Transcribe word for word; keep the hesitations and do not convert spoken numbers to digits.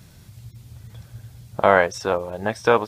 Alright, so uh, next up,